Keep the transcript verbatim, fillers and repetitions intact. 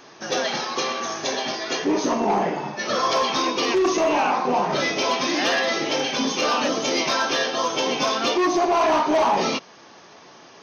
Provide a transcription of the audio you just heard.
为什么呀？为什么呀？怪？为什么呀？怪？